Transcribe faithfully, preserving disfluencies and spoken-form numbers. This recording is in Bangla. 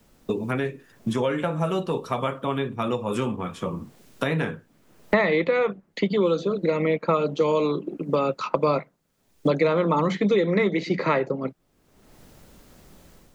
তো ওখানে জলটা ভালো, তো খাবারটা অনেক ভালো হজম হয় সব, তাই না? হ্যাঁ, এটা ঠিকই বলেছো। গ্রামের খাওয়া জল বা খাবার বা গ্রামের মানুষ কিন্তু এমনিই বেশি খায় তোমার।